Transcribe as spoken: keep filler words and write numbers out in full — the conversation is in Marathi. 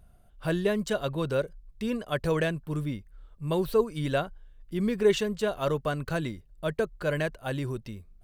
हल्ल्याच्या अगोदर तीन आठवड्यांपूर्वी मौसौईला इमिग्रेशनच्या आरोपांखाली अटक करण्यात आली होती.